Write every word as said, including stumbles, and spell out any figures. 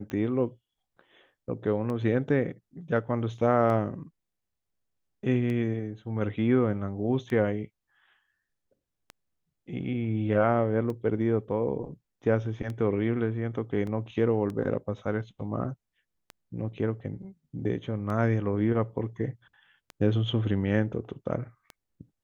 sentir lo, lo que uno siente ya cuando está eh, sumergido en la angustia y, y ya haberlo perdido todo, ya se siente horrible, siento que no quiero volver a pasar esto más, no quiero que de hecho nadie lo viva porque es un sufrimiento total.